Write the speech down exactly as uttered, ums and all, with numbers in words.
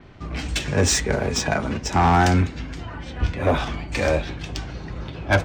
This guy's having a time. Oh my god.